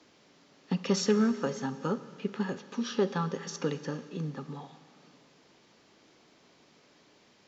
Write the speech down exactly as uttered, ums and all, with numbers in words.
And Casserole, for example, people have pushed her down the escalator in the mall.